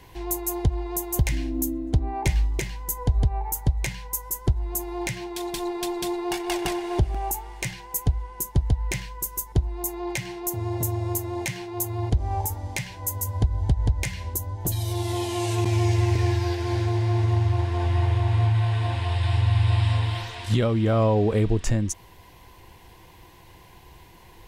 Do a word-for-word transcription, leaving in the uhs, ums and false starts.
Yo, yo, Ableton.